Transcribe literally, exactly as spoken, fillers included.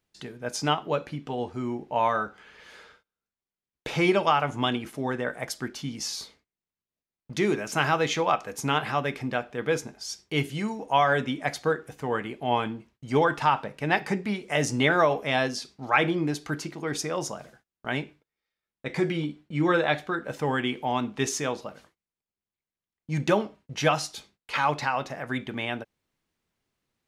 do. That's not what people who are paid a lot of money for their expertise do. That's not how they show up. That's not how they conduct their business. If you are the expert authority on your topic, and that could be as narrow as writing this particular sales letter, right? That could be you are the expert authority on this sales letter. You don't just kowtow to every demand